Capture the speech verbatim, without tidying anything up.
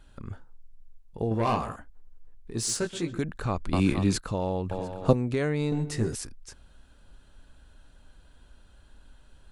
Ovar is such a good copy, it is called Hungarian Tilsit.